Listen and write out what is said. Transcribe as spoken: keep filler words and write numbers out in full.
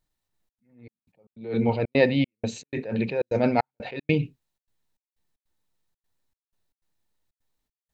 إمم، طب ال المغنية دي مثلت قبل كده زمان مع أحمد حلمي؟